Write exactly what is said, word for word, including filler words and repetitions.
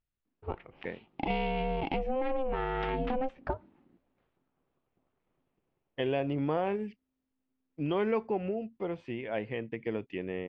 Ok. Eh, ¿es un animal doméstico? El animal no es lo común, pero sí hay gente que lo tiene